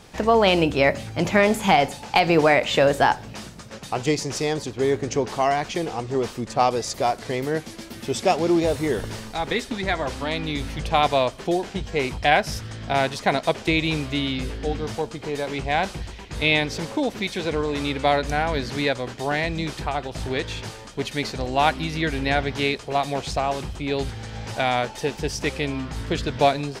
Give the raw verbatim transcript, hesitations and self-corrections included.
landing gear and turns heads everywhere it shows up. I'm Jason Sams with Radio Controlled Car Action. I'm here with Futaba Scott Kramer. So Scott, what do we have here? Uh, basically we have our brand new Futaba four P K S, uh, just kind of updating the older four P K that we had. And some cool features that are really neat about it now is we have a brand new toggle switch, which makes it a lot easier to navigate, a lot more solid field uh, to, to stick and push the buttons.